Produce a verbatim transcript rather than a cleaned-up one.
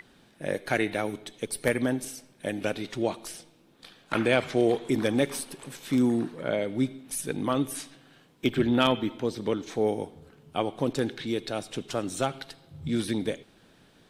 uh, carried out experiments and that it works. And therefore, in the next few uh, weeks and months, it will now be possible for our content creators to transact using the